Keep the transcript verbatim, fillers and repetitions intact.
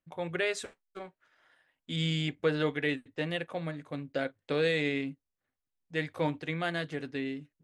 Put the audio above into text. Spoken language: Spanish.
congreso y pues logré tener como el contacto de, del country manager de,